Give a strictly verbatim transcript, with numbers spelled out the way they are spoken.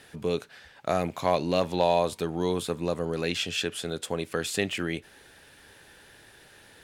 book um, called Love Laws, The Rules of Love and Relationships in the twenty-first Century.